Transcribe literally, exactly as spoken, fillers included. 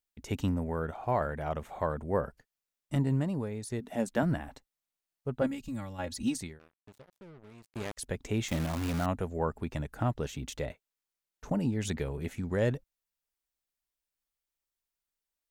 taking the word hard out of hard work. And in many ways, it has done that. But by making our lives easier, it's also raised the expectation on the amount of work we can accomplish each day. Twenty years ago, if you read